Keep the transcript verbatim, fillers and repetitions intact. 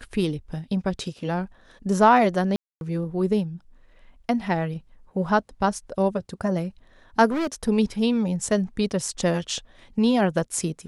Philip, in particular, desired an interview with him, and Harry, who had passed over to Calais, agreed to meet him in Saint Peter's Church, near that city.